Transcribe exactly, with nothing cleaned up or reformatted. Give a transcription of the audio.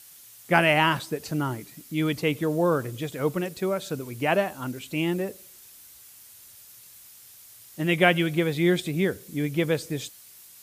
God, I ask that tonight you would take your word and just open it to us so that we get it, understand it. And that, God, you would give us ears to hear. You would give us this